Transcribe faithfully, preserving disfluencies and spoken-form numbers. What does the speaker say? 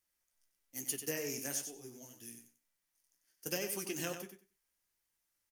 And today, that's what we want to do. Today, if we can help you,